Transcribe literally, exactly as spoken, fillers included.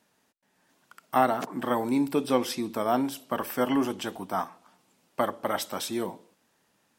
Ara reunim tots els ciutadans per fer-los executar, per prestació.